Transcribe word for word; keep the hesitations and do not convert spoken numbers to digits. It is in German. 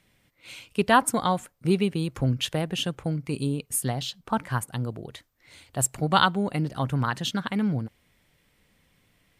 Geht dazu auf w w w punkt schwäbische punkt d e slash Podcastangebot. Das Probeabo endet automatisch nach einem Monat.